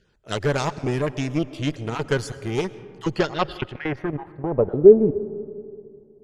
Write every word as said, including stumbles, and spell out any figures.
اگر آپ میرا ٹی وی ٹھیک نہ کر سکیں تو کیا آپ سچ میں اسے مفت میں بدل دیں گی؟